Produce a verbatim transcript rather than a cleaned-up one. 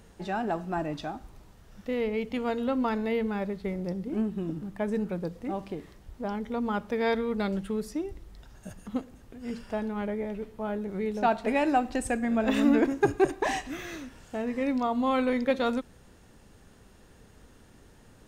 Love మ్యారేజా? అంటే eighty వన్లో మా అన్నయ్య మ్యారేజ్ అయిందండి, మా కజిన్ బ్రదర్ది. ఓకే. దాంట్లో మా అత్తగారు నన్ను చూసి ఇస్తాను అడిగారు. వాళ్ళు వీళ్ళు అత్తగారు లవ్ చేశారు మిమ్మల్ని ముందు. అందుకని మా అమ్మ వాళ్ళు ఇంకా చదువు